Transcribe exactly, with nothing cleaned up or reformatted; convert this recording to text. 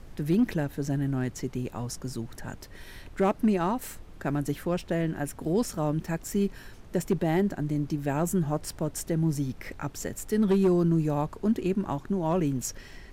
De Winkler für seine neue C D ausgesucht hat. Drop Me Off kann man sich vorstellen als Großraumtaxi, das die Band an den diversen Hotspots der Musik absetzt, in Rio, New York und eben auch New Orleans.